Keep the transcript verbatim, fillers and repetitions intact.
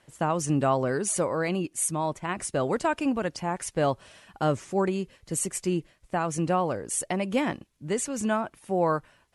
one thousand dollars or any small tax bill. We're talking about a tax bill of forty thousand to sixty thousand dollars. And again, this was not for